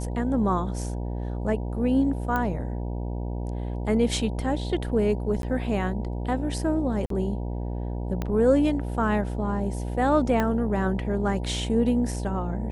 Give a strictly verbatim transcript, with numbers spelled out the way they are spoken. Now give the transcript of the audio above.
roots and the moss like green fire. And if she touched a twig with her hand ever so lightly, the brilliant fireflies fell down around her like shooting stars.